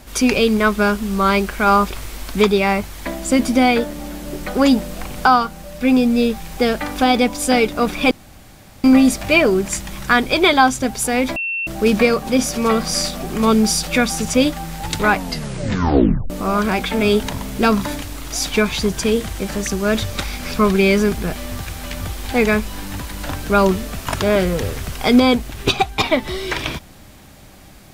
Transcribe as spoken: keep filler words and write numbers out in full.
to another Minecraft video. So today we are bringing you the third episode of Henry's Builds, and in the last episode we built this mon monstrosity right or actually love-strosity, if there's a word. Probably isn't, but there we go. Roll uh, and then